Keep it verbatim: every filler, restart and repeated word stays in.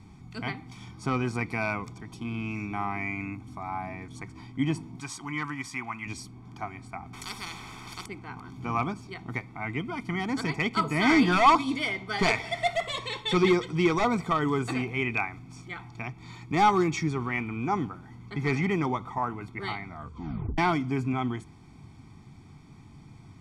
Okay. okay. So there's like a thirteen, nine, five, six. You just, just whenever you see one, you just tell me to stop. Okay. I'll take that one. The eleventh? Yeah. Okay. Uh, give it back to me. I didn't okay. say take it. Oh, Dang, sorry. girl. You did, but... Okay. So the the eleventh card was okay. the eight of diamonds. Yeah. Okay. Now we're going to choose a random number because okay. you didn't know what card was behind right. our... Now there's numbers...